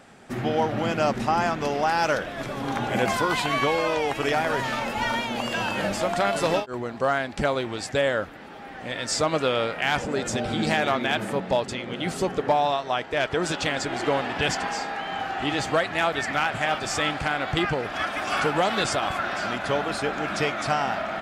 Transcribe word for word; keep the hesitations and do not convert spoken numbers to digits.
Moore went up high on the ladder, and it's first and goal for the Irish. And sometimes the whole when Brian Kelly was there, and some of the athletes that he had on that football team, when you flip the ball out like that, there was a chance it was going the distance. He just right now does not have the same kind of people to run this offense. And he told us it would take time.